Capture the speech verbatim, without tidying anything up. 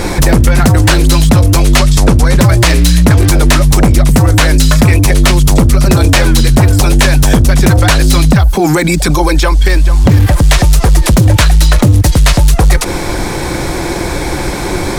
Then burn out the rims, don't stop, don't watch, the boy never end. Then we turn the block, hoodie up for events. Getting kept close, cause we're plotting on them with the ticks on ten. Back to the back, that's on tap, all ready to go and jump in.